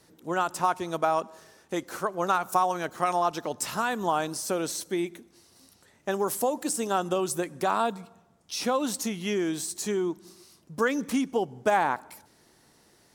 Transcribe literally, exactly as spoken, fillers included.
We're not talking about, hey, we're not following a chronological timeline, so to speak. And we're focusing on those that God chose to use to bring people back